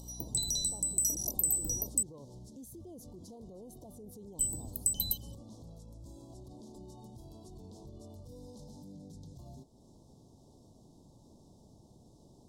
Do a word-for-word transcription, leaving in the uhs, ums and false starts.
Participa con tu donativo y sigue escuchando estas enseñanzas.